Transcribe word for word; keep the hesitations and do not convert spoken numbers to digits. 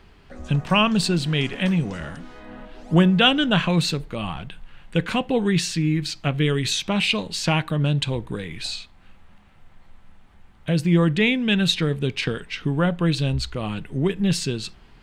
and promises made anywhere, when done in the house of God, the couple receives a very special sacramental grace. As the ordained minister of the church who represents God witnesses